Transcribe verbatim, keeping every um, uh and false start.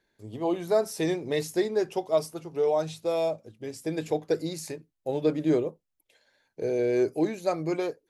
gibi. O yüzden senin mesleğin de çok aslında çok revanşta, mesleğin de çok da iyisin. Onu da biliyorum. Ee, o yüzden böyle